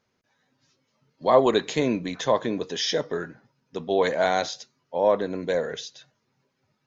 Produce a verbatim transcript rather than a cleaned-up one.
"Why would a king be talking with a shepherd?" the boy asked, awed and embarrassed.